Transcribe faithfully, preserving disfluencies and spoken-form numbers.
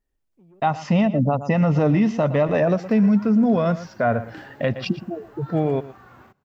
As cenas, as cenas ali, sabe, ela- elas têm muitas nuances, cara. É tipo, tipo,